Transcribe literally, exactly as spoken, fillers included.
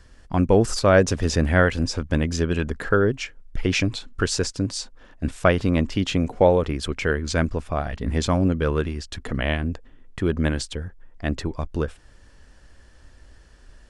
On both sides of his inheritance have been exhibited the courage, patience, persistence, and fighting and teaching qualities which are exemplified in his own abilities to command, to administer, and to uplift.